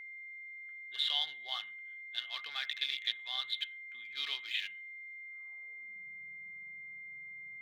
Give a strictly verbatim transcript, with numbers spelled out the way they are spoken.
The song won and automatically advanced to Eurovision.